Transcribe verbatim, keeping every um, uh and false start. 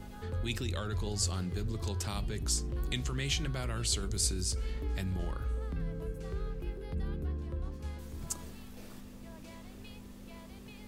weekly articles on biblical topics, information about our services, and more.